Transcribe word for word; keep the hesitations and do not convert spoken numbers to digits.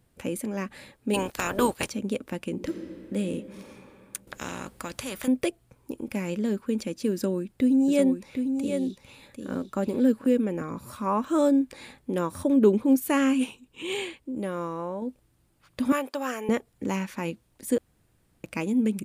thấy rằng là mình có đủ cả trải nghiệm và kiến thức để uh, có thể phân tích những cái lời khuyên trái chiều rồi. Tuy nhiên, rồi, tuy nhiên thì, thì uh, có những lời khuyên mà nó khó hơn, nó không đúng không sai, nó hoàn toàn á, là phải dựa cá nhân mình